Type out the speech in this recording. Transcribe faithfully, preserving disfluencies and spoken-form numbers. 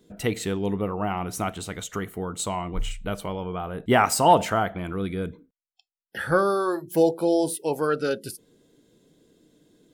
It takes you a little bit around. It's not just like a straightforward song, which that's what I love about it. Yeah, solid track, man. Really good. Her vocals over the